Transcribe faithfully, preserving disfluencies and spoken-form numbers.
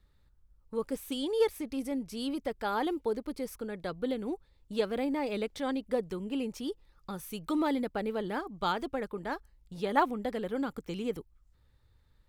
ఒక senior citizen జీవితకాలం పొదుపు చేసుకున్న డబ్బులను ఎవరైనా ఎలక్ట్రానిక్గా దొంగిలించి, ఆ సిగ్గుమాలిన పని వల్ల బాధపడకుండా ఎలా ఉండగలరో నాకు తెలియదు.